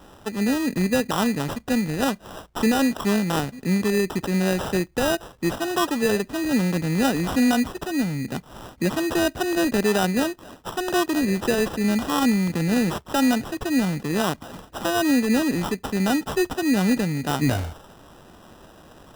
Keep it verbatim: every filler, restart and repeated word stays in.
부분은 이백사십 개인데요. 지난 구월 말 인구를 기준으로 했을 때 이 선거구별의 평균 인구는요 이십만 칠천 명입니다. 현재 판별대로라면 선거구를 유지할 수 있는 하원 인구는 십삼만 칠천 명이고요. 하원 인구는 이십칠만 칠천 명이 됩니다. 네.